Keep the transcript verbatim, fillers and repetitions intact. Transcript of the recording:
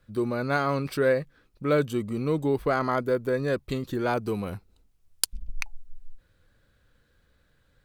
dome na antrɔe kple dzogoe nogo ƒe amadede nye pinki la dome.